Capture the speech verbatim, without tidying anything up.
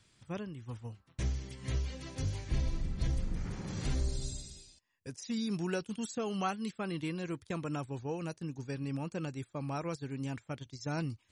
farany vaovao. Tsy mbola tontosa omaly ny fanendrena ireo mpikambana vaovao anatin'ny gouvernemanta na dia efa maro azy ireo ny andro fatratra izany.